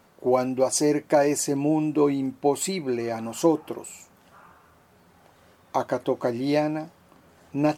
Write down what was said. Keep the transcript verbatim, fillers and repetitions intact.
cuando acerca ese mundo imposible a nosotros. Ακατοκαλίανα, να